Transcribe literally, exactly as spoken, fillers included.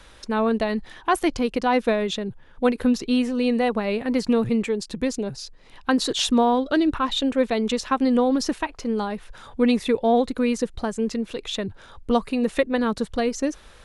now and then as they take a diversion when it comes easily in their way and is no hindrance to business. And such small, unimpassioned revenges have an enormous effect in life, running through all degrees of pleasant infliction, blocking the fit men out of places,